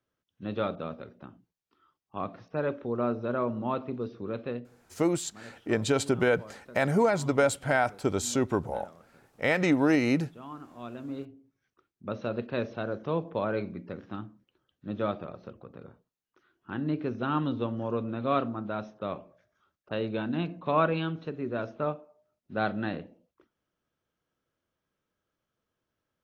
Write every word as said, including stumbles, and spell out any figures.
نجات دادگتن. خاکستر پولاد زره و ماتی به صورت Foose in just a bit. And who has the best path to the Super Bowl? Andy Reid. جان عالمی به صدقه سرطو پارک بیتگتن نجات حاصل کتگه. هنی که زم زمورد نگار من دستا تایگانه کاری هم چتی دستا در نه.